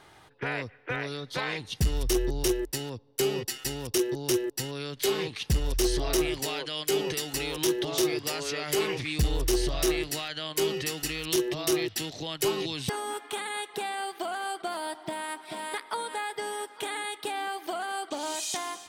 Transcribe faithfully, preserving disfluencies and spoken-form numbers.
Ой, ой, оценки, ой, ой, ой, ой, ой, oi, otzink, só linguadão no teu grilo, tu chega se arrepiou. Só linguadão no teu grilo, tu grito quando usa. Do que que eu vou botar? Na onda do que que eu vou botar?